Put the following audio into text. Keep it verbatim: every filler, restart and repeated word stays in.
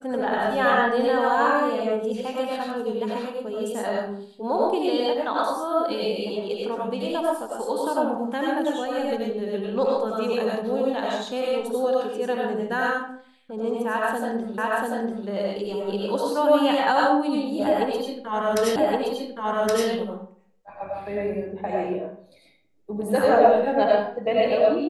نبقى في عندنا وعي، يعني دي حاجة الحمد لله حاجة كويسة قوي. وممكن لأن احنا أصلا آه، يعني اتربينا في في أسر مهتمة شوية بال- بالنقطة دي، وقدموا لنا أشكال وصور كتيرة من الدعم. لأن أنت عارفة إن عارفة إن ال- يعني الأسرة هي أول بيئة أنت بتتعرضي لها أنت بتتعرضي لها. حرفيا دي حقيقة. وبالذات على فكرة أنا خدت بالي قوي